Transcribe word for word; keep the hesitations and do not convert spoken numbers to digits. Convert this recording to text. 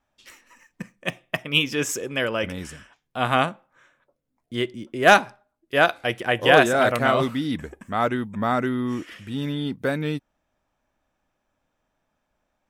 And he's just sitting there like, amazing. Uh-huh. Y- yeah. Yeah, I, I guess. Oh, yeah, I don't know. Kalubib. Madu, Madu, Bini, Benny.